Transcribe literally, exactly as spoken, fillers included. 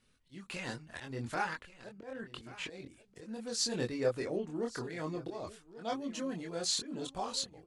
You can, and in fact, had better keep shady, in the vicinity of the old rookery on the bluff, and I will join you as soon as possible.